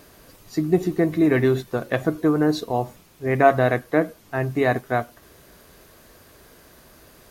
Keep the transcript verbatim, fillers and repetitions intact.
Significantly reduced the effectiveness of radar-directed anti-aircraft.